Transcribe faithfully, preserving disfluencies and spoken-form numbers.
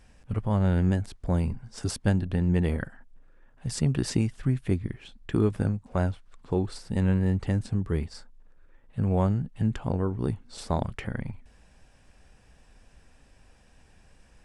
but upon an immense plain, suspended in midair, I seemed to see three figures, two of them clasped close in an intense embrace, and one intolerably solitary.